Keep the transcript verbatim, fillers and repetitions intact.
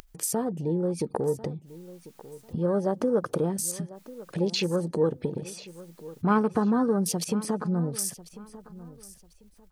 Отца длилось годы. Его затылок трясся, плечи его сгорбились. Мало-помалу он совсем согнулся.